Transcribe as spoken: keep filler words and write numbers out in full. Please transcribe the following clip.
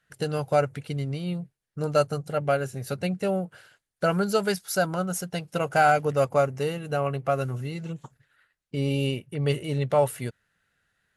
tendo um aquário pequenininho, não dá tanto trabalho assim. Só tem que ter um, pelo menos uma vez por semana, você tem que trocar a água do aquário dele, dar uma limpada no vidro e, e, me- e limpar o filtro.